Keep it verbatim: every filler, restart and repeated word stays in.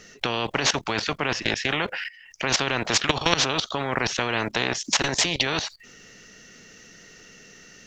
todo presupuesto, por así decirlo. Restaurantes lujosos como restaurantes sencillos.